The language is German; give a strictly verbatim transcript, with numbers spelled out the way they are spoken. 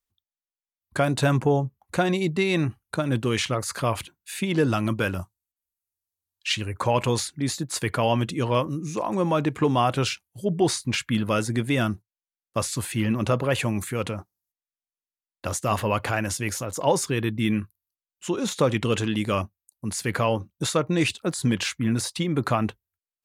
Kein Tempo, keine Ideen, keine Durchschlagskraft, viele lange Bälle. Schiri Cortus ließ die Zwickauer mit ihrer, sagen wir mal diplomatisch, robusten Spielweise gewähren, was zu vielen Unterbrechungen führte. Das darf aber keineswegs als Ausrede dienen. So ist halt die dritte Liga und Zwickau ist halt nicht als mitspielendes Team bekannt,